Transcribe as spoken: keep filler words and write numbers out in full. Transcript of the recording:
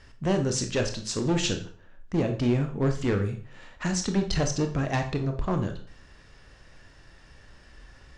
Then the suggested solution, the idea or theory, has to be tested by acting upon it.